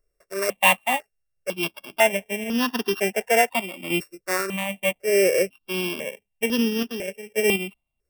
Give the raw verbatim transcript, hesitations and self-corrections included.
una etapa tal el niño, porque siento que era cuando me disfrutaba más, ya que este es un niño que le hace ser